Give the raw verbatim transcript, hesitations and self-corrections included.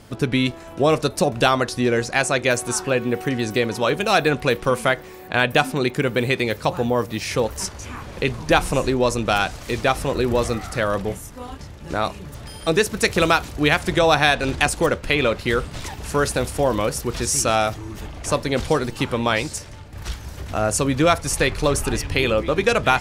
to be one of the top damage dealers, as I guess displayed in the previous game as well. Even though I didn't play perfect, and I definitely could have been hitting a couple more of these shots, it definitely wasn't bad. It definitely wasn't terrible. Now, on this particular map, we have to go ahead and escort a payload here, first and foremost, which is uh, something important to keep in mind. Uh, so we do have to stay close to this payload, but we got a